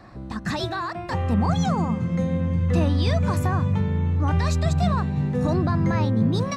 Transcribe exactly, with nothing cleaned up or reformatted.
他甲斐があったってもんよ。っていうかさ、私としては本番前にみんな